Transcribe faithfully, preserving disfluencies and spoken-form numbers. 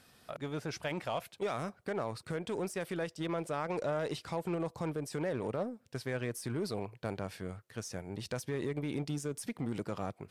gewisse Sprengkraft. Ja, genau. Es könnte uns ja vielleicht jemand sagen, äh, ich kaufe nur noch konventionell, oder? Das wäre jetzt die Lösung dann dafür, Christian. Nicht, dass wir irgendwie in diese Zwickmühle geraten.